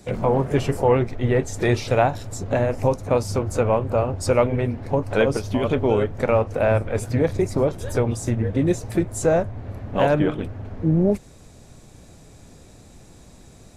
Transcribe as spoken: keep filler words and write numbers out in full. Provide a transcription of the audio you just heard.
chaotische Folge «Jetzt erst recht», äh, Podcast zum Zawanda. Solange mein Podcast gerade ähm, ein Tüchli sucht, um seine Guinness-Pfütze ähm, auf